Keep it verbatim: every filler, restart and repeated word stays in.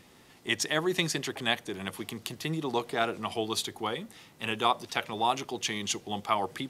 It's everything's interconnected, and if we can continue to look at it in a holistic way and adopt the technological change that will empower people